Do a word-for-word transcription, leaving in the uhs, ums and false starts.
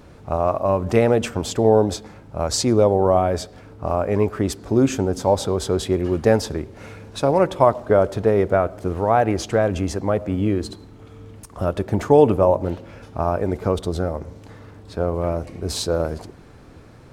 uh, of damage from storms, uh, sea level rise, uh, and increased pollution that's also associated with density. So I want to talk uh, today about the variety of strategies that might be used uh, to control development uh, in the coastal zone. So uh, this uh,